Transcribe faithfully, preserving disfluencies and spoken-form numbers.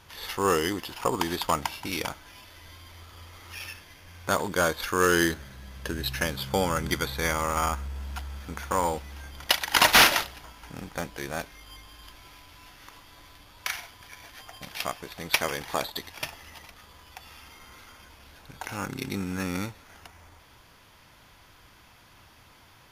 through, which is probably this one here. That will go through to this transformer and give us our uh, control. Don't do that. Oh, fuck, this thing's covered in plastic. Try and get in there.